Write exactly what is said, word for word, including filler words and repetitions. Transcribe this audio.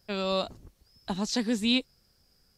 Avevo la faccia così